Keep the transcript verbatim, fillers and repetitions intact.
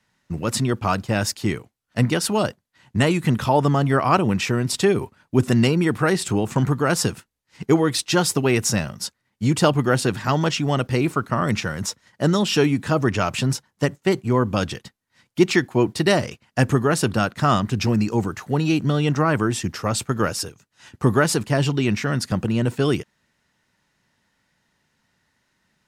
what's in your podcast queue. And guess what? Now you can call them on your auto insurance too with the Name Your Price tool from Progressive. It works just the way it sounds. You tell Progressive how much you want to pay for car insurance, and they'll show you coverage options that fit your budget. Get your quote today at Progressive dot com to join the over twenty-eight million drivers who trust Progressive. Progressive Casualty Insurance Company and Affiliate.